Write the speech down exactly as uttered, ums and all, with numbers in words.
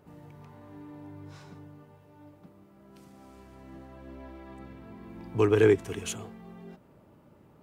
Volveré victorioso.